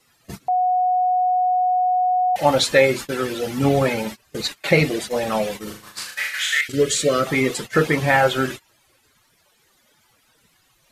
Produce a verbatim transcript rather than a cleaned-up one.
on a stage that is annoying. There's cables laying all over it. It looks sloppy. It's a tripping hazard.